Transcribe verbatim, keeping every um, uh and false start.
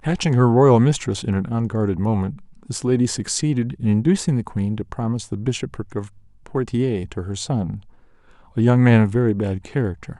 Hatching her royal mistress in an unguarded moment, this lady succeeded in inducing the queen to promise the bishopric of Poitiers to her son, a young man of very bad character.